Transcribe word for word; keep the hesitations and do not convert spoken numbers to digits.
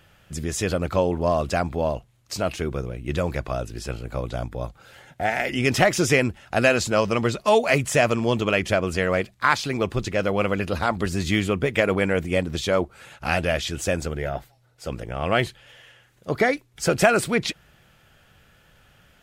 It's if you sit on a cold wall, damp wall. It's not true, by the way. You don't get piles if you sit on a cold, damp wall. Uh, you can text us in and let us know. The number's oh eight seven, one eight eight, zero zero zero eight. Aisling will put together one of her little hampers as usual, pick out a winner at the end of the show, and uh, she'll send somebody off something, all right? Okay, so tell us which